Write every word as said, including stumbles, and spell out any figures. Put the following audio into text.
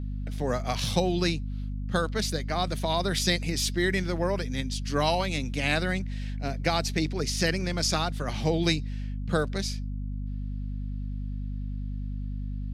for a, a holy purpose, that God the Father sent his Spirit into the world, and it's drawing and gathering uh, God's people. He's setting them aside for a holy purpose.